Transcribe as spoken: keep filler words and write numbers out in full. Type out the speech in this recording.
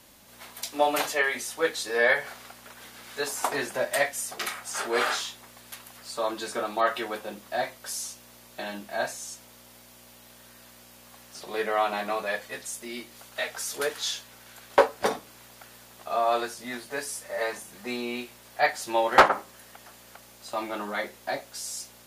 momentary switch there. This is the X switch, so I'm just going to mark it with an X and an S. So later on I know that it's the X switch. Uh, let's use this as the X motor. So I'm going to write X